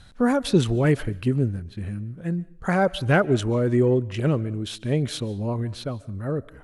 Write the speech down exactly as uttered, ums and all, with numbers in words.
Perhaps his wife had given them to him, and perhaps that was why the old gentleman was staying so long in South America.